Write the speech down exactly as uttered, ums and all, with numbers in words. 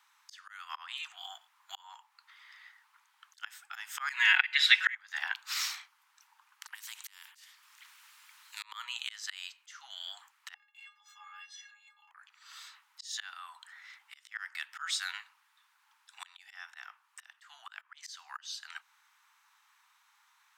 the root of all evil. Well, I, f- I find that I disagree with that. I think that money is a tool that amplifies who you are. So, if you're a good person, when you have that, that tool, that resource, and the